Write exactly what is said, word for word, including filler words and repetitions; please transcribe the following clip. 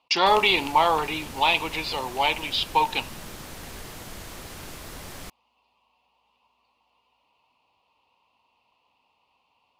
Majority and Marathi languages are widely spoken.